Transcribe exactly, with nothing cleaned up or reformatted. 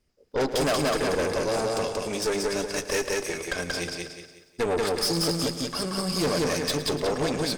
大きな音がドドーンと海沿いになっててっていう感じ。でも普通の一般の家はね、ちょっとボロいんです